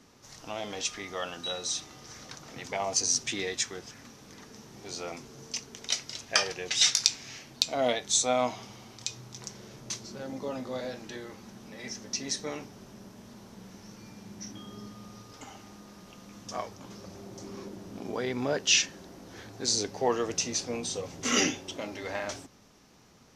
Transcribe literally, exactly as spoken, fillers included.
I know M H P gardener does. He balances his pH with his um, additives. Alright, so, so I'm going to go ahead and do an eighth of a teaspoon. Oh, way much. This is a quarter of a teaspoon, so it's going to do half.